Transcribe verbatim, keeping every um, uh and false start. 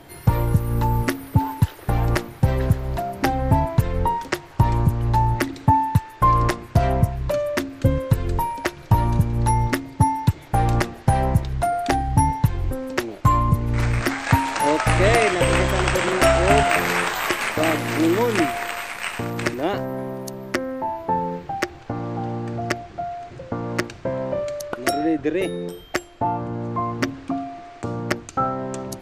Oke, lakukan berikut bangun. Nah, ngeri diri.